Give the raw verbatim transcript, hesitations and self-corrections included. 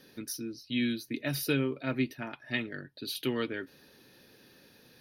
Use the Esso Avitat hangar to store their